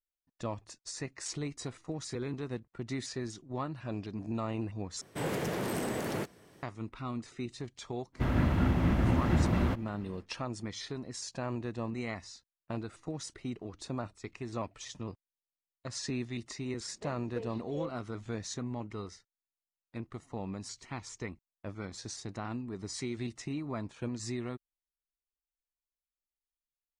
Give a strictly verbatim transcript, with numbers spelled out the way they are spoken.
six litre four-cylinder that produces one hundred nine horse, seven pound-feet of torque. five-speed manual transmission is standard on the S, and a four-speed automatic is optional. A C V T is standard on all other Versa models. In performance testing, a Versa sedan with a C V T went from zero